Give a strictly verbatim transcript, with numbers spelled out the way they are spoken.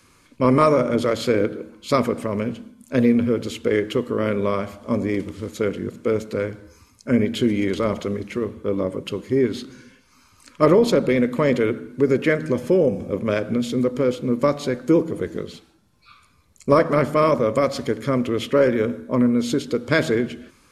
My mother, as I said, suffered from it, and in her despair took her own life on the eve of her thirtieth birthday, only two years after Mitru, her lover, took his. I'd also been acquainted with a gentler form of madness in the person of Wacek Wilkewickers. Like my father, Wacek had come to Australia on an assisted passage